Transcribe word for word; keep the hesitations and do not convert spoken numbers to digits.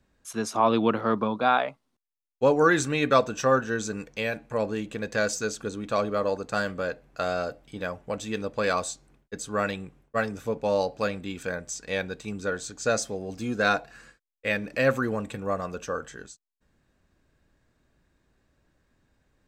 It's this Hollywood Herbo guy. What worries me about the Chargers, and Ant probably can attest this because we talk about it all the time, but, uh, you know, once you get in the playoffs, it's running running the football, playing defense, and the teams that are successful will do that, and everyone can run on the Chargers.